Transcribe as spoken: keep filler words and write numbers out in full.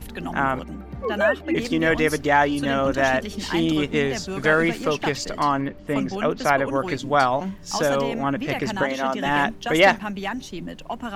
Um, if you know David Gao, you know that he is very focused on things outside of work as well, so I want to pick his brain on that. But yeah.